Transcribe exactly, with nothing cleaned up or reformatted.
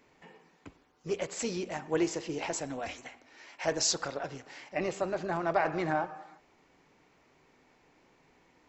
مئة سيئة وليس فيه حسنة واحدة. هذا السكر الأبيض، يعني صنفنا هنا بعد منها